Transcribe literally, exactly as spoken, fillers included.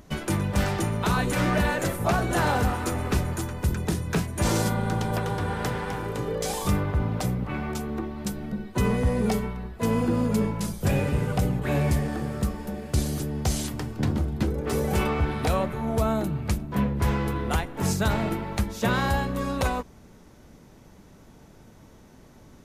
Are you ready for love? Ooh, ooh, baby. You're the one, like the sun, shine your love.